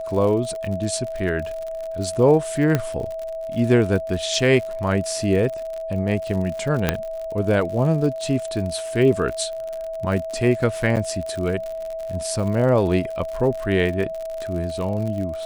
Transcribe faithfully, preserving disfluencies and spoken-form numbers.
clothes and disappeared, as though fearful either that the sheikh might see it and make him return it, or that one of the chieftain's favorites might take a fancy to it and summarily appropriate it to his own use.